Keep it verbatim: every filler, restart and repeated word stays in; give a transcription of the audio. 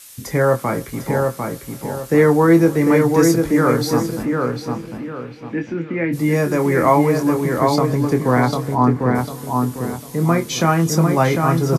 Terrify people. Terrify people. They are worried that they might disappear or something. Or something. This is the idea that we are always looking for something to grasp on. Grasp on. It might shine some light onto the